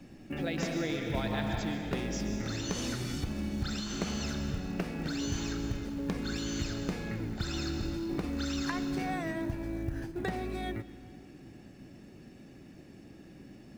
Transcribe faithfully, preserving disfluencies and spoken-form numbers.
Place green by F two, please.